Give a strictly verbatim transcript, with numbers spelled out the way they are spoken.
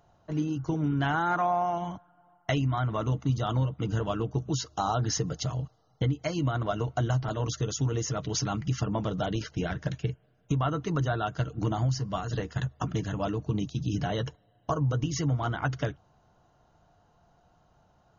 अलीकुम नारा, ऐ ईमान वालों अपनी जानों और अपने घर वालों को उस आग से बचाओ। यानी ऐ ईमान वालों अल्लाह ताला और उसके रसूल अलैहिस्सलातु वस्सलाम की फर्माबरदारी इख्तियार करके इबादतें बजा लाकर गुनाहों से बाज रहकर अपने घर वालों को नेकी की हिदायत और बदी से मुमानअत कर